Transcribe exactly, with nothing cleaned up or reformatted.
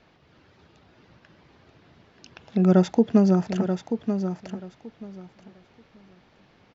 гороскоп на завтра гороскоп на завтра гороскоп на завтра